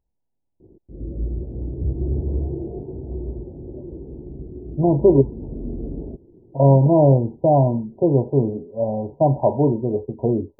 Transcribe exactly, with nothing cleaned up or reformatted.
那这个哦，那像这个是呃，像跑步的这个是可以